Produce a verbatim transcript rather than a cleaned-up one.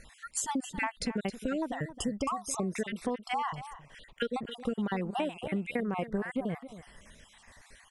Send me back to my father, to death, some dreadful death. But let me go my way and bear my burden.